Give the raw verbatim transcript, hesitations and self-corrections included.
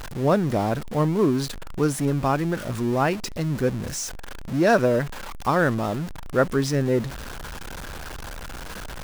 One god, Ormuzd, was the embodiment of light and goodness. The other, Ahriman, represented